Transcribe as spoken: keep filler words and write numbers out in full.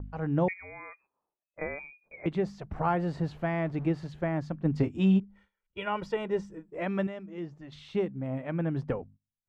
out of nowhere. It just surprises his fans. It gives his fans something to eat. You know what I'm saying? This Eminem is the shit, man. Eminem is dope.